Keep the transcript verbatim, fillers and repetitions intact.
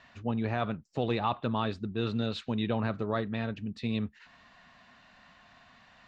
when you haven't fully optimized the business, when you don't have the right management team.